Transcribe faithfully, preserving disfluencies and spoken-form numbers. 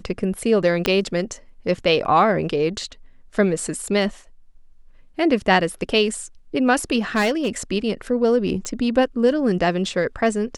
to conceal their engagement, if they are engaged, from Missus Smith. And if that is the case, it must be highly expedient for Willoughby to be but little in Devonshire at present,